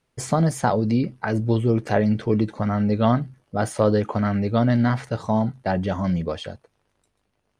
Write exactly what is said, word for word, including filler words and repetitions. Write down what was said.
عربستان سعودی از بزرگترین تولید کنندگان و صادر کنندگان نفت خام در جهان میباشد.